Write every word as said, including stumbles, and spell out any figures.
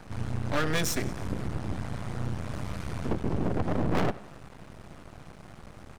are missing.